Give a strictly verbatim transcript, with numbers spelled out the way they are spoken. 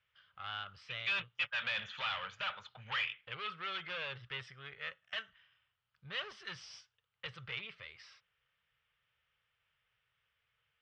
Um, saying good give that man his flowers. That was great. It was really good. Basically, it, and Miz is it's a baby face.